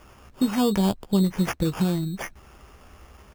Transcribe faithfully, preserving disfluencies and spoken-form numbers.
He held up one of his big hands.